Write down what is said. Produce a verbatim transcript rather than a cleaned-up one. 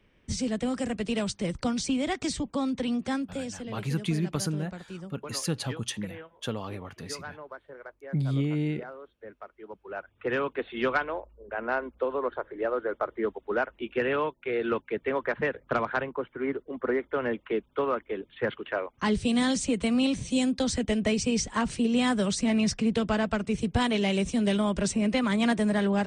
Sí, la tengo que repetir a usted. ¿Considera que su contrincante es el बाकी सब चीज़ भी पसंद है पर इससे अच्छा कुछ नहीं है. चलो आगे बढ़ते हैं. Si yo gano va a ser gracias a los afiliados del Partido Popular. Creo que si yo gano, ganan todos los afiliados del Partido Popular y creo que lo que tengo que hacer, trabajar en construir un proyecto en el que todo aquel sea escuchado. Al final, siete mil ciento setenta y seis afiliados se han inscrito para participar en la elección del nuevo presidente. Mañana tendrá lugar